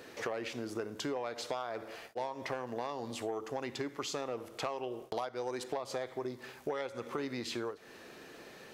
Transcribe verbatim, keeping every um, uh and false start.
Is that in two oh X five, long-term loans were twenty-two percent of total liabilities plus equity, whereas in the previous year